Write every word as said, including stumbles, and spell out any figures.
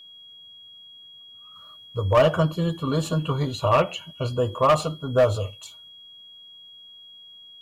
The boy continued to listen to his heart as they crossed the desert.